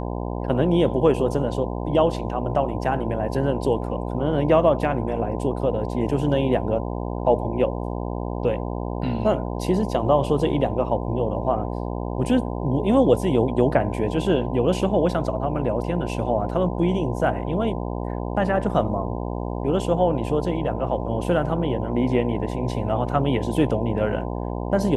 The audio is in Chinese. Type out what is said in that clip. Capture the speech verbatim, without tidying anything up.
可能你也不会说真的说邀请他们到你家里面来真正做客，可能能邀到家里面来做客的也就是那一两个好朋友。对，嗯，那其实讲到说这一两个好朋友的话，我觉得我因为我自己有有感觉，就是有的时候我想找他们聊天的时候啊，他们不一定在，因为大家就很忙。有的时候你说这一两个好朋友，虽然他们也能理解你的心情，然后他们也是最懂你的人，但是有